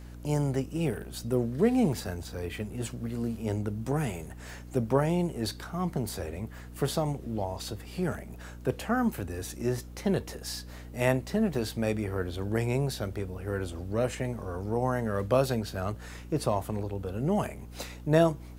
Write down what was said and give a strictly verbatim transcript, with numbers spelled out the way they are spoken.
in the ears. The ringing sensation is really in the brain. The brain is compensating for some loss of hearing. The term for this is tinnitus, and tinnitus may be heard as a ringing. Some people hear it as a rushing or a roaring or a buzzing sound. It's often a little bit annoying. Now,